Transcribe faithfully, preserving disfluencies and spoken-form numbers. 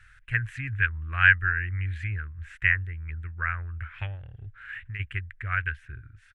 can see them library museums standing in the round hall, naked goddesses,